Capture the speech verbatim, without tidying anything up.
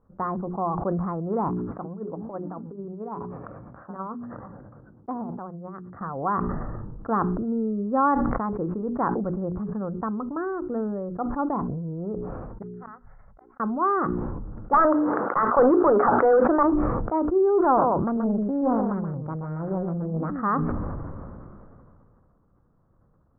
ตายพอๆคนไทยนี่แหละสองหมื่นกว่าคนต่อปีนี่แหละเนาะแต่ตอนนี้เขาอะกลับมียอดการเสียชีวิตจากอุบัติเหตุทางถนนต่ำมากๆเลยก็เพราะแบบนี้นะคะถามว่าจ้างคนญี่ปุ่นขับเร็วใช่ไหมแต่ที่ยุโรปมันมีที่เยอรมันกันนะยังมีนะคะ